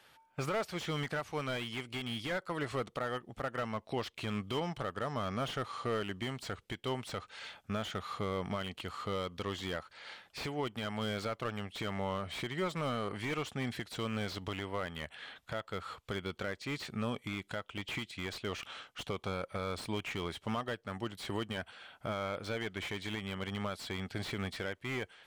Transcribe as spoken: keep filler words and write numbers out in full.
Здравствуйте, у микрофона Евгений Яковлев. Это программа «Кошкин дом», программа о наших любимцах, питомцах, наших маленьких друзьях. Сегодня мы затронем тему серьезную: вирусные инфекционные заболевания. Как их предотвратить, ну и как лечить, если уж что-то случилось. Помогать нам будет сегодня заведующий отделением реанимации и интенсивной терапии